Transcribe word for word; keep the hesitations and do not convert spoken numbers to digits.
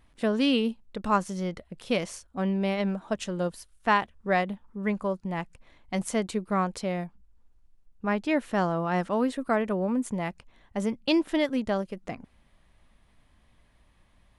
Jolie deposited a kiss on Ma'am Hucheloup's fat, red, wrinkled neck, and said to Grantaire, "My dear fellow, I have always regarded a woman's neck as an infinitely delicate thing."